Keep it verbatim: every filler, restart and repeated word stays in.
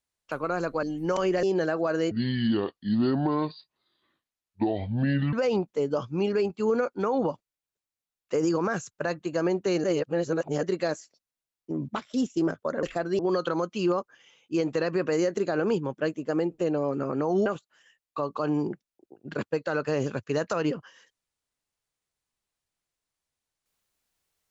¿te acordás? La cual no ir a la guardería y demás, dos mil veinte, dos mil veintiuno no hubo. Te digo más, prácticamente las zonas pediátricas bajísimas por el jardín, ningún otro motivo, y en terapia pediátrica lo mismo, prácticamente no, no, no hubo con, con respecto a lo que es respiratorio.